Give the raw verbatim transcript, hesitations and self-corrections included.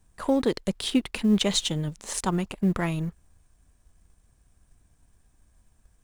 called it acute congestion of the stomach and brain.